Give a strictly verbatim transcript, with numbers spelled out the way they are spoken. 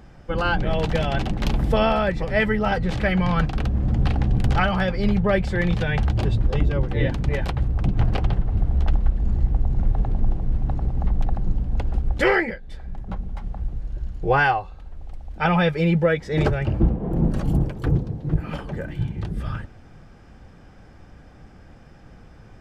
With lightning. Oh God. Fudge. Every light just came on. I don't have any brakes or anything. Just ease over here. Yeah, yeah. Dang it! Wow. I don't have any brakes, anything. Okay, fine.